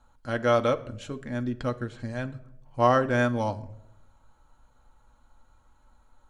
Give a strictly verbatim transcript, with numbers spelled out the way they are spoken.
I got up and shook Andy Tucker's hand hard and long.